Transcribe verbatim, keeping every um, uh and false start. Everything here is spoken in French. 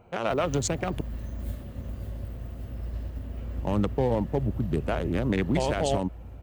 à l'âge de cinquante. On n'a pas, pas beaucoup de détails, hein, mais oui, on, ça a son...